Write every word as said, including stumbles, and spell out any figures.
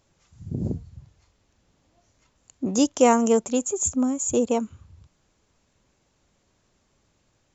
дикий ангел тридцать седьмая серия